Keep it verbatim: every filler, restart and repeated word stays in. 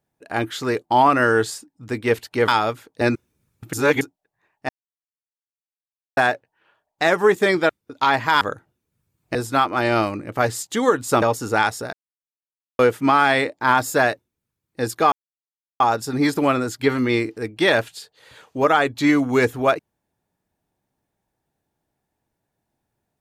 actually honors the gift giver, and that everything that I have is not my own. If I steward somebody else's asset, so if my asset is God's and he's the one that's given me the gift, what I do with what